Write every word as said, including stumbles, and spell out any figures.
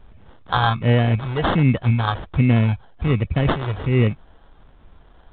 um, or I've listened enough to know who the places of food